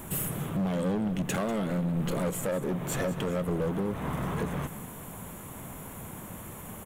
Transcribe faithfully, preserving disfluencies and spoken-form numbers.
my own guitar, and I thought it had to have a logo. It